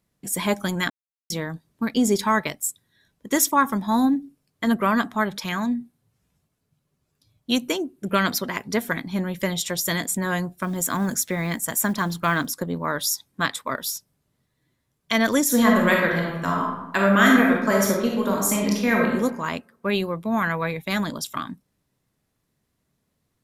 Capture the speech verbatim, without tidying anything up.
makes the heckling that much easier. We're easy targets. But this far from home, in the grown-up part of town? You'd think the grown-ups would act different, Henry finished her sentence, knowing from his own experience that sometimes grown-ups could be worse, much worse. And at least we have the record, Henry thought, a reminder of a place where people don't seem to care what you look like, where you were born, or where your family was from.